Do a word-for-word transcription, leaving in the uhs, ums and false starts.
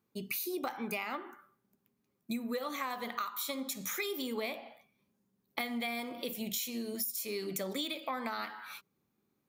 the P button down. You will have an option to preview it. And then if you choose to delete it or not,